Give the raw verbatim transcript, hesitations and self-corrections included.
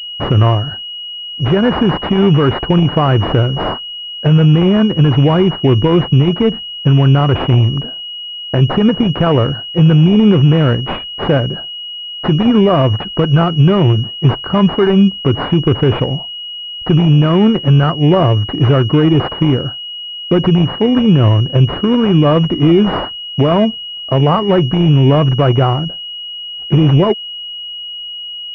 Shinar. Genesis two verse twenty-five says, "And the man and his wife were both naked and were not ashamed." And Timothy Keller, in The Meaning of Marriage, said, "To be loved but not known is comforting but superficial. To be known and not loved is our greatest fear. But to be fully known and truly loved is, well, a lot like being loved by God. It is what